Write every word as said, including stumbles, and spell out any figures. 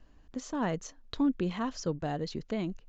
Besides, 'twon't be half so bad as you think.